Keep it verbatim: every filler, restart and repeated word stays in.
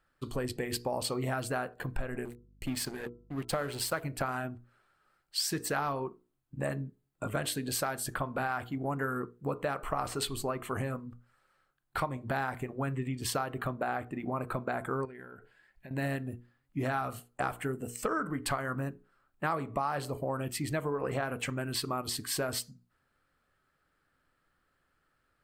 plays baseball, so he has that competitive piece of it. He retires a second time, sits out, then eventually decides to come back. You wonder what that process was like for him coming back, and when did he decide to come back? Did he want to come back earlier? And then you have, after the third retirement, now he buys the Hornets. He's never really had a tremendous amount of success